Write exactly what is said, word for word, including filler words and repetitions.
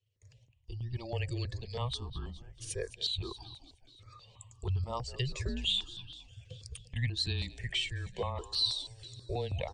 then you're going to want to go into the mouse over effect. So when the mouse enters, you're going to say picture box one dot